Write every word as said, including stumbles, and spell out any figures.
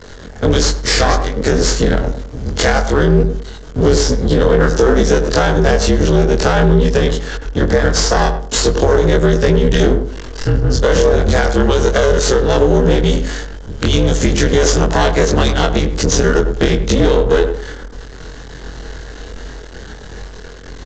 It was shocking because, you know, Catherine was, you know, in her thirties at the time, and that's usually the time when you think your parents stop supporting everything you do. Mm-hmm. Especially if Catherine was at a certain level where maybe being a featured guest on a podcast might not be considered a big deal, but